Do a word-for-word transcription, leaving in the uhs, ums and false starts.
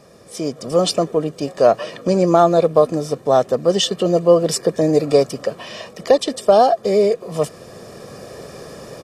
външна политика, минимална работна заплата, бъдещето на българската енергетика. Така че това е в